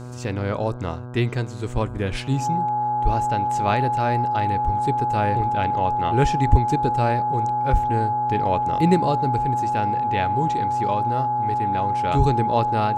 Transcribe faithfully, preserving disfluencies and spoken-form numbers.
Das ist ein neuer Ordner. Den kannst du sofort wieder schließen. Du hast dann zwei Dateien, eine .zip-Datei und einen Ordner. Lösche die .zip-Datei und öffne den Ordner. In dem Ordner befindet sich dann der Multi-M C-Ordner mit dem Launcher. Suche in dem Ordner